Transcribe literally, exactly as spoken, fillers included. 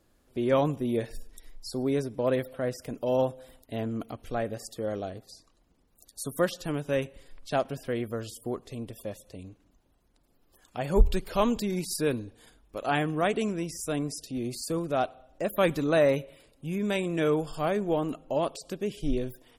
beyond the youth, so we as a body of Christ can all um, apply this to our lives. So First Timothy chapter three, verses fourteen to fifteen. I hope to come to you soon, but I am writing these things to you so that if I delay, you may know how one ought to behave